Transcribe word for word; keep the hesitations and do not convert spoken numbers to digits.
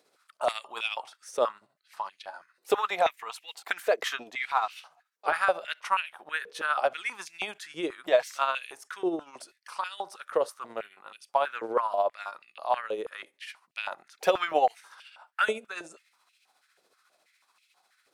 uh, without some fine jam. So what do you have for us? What confection do you have? I have a track which uh, I believe is new to you. Yes. Uh, it's called Clouds Across the Moon, and it's by the R A Band, R A H Band. Tell me more. I mean, there's